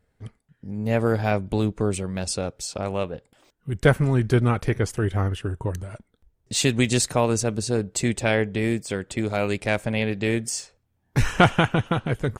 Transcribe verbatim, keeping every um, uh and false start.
Never have bloopers or mess ups. I love it. It definitely did not take us three times to record that. Should we just call this episode Two Tired Dudes or Two Highly Caffeinated Dudes? I think